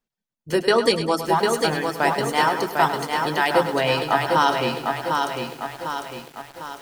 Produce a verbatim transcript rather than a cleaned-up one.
The building was the building was by the now defunct United Way of Harvey.